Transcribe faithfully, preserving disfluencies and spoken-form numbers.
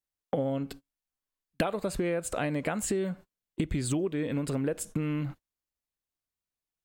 Und dadurch, dass wir jetzt eine ganze Episode in unserem letzten